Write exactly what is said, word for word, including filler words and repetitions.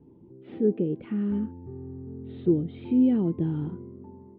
赐给他所需要的